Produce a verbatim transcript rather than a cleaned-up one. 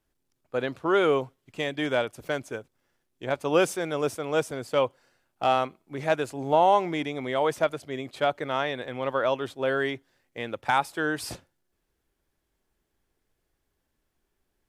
But in Peru, you can't do that. It's offensive. You have to listen and listen and listen. And so um, we had this long meeting, and we always have this meeting, Chuck and I and, and one of our elders, Larry, and the pastors.